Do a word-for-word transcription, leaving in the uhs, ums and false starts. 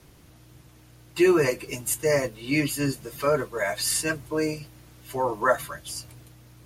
Douek instead uses the photographs simply for reference.